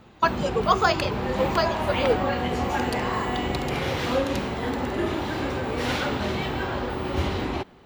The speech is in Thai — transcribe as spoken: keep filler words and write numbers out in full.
คนอื่นหนูก็เคยเห็นหนูเคยเห็นคนอื่น